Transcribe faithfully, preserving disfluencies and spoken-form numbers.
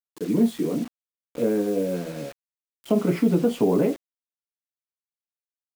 dimensioni, eh, sono cresciute da sole